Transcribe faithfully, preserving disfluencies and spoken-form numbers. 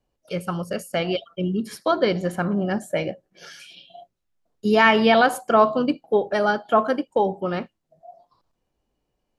Essa moça é cega e ela tem muitos poderes, essa menina cega. E aí elas trocam de corpo, ela troca de corpo, né?